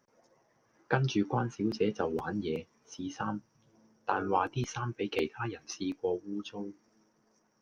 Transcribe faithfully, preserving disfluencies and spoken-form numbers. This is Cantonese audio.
跟住關小姐就玩嘢，試衫，但話啲衫比其他人試過污糟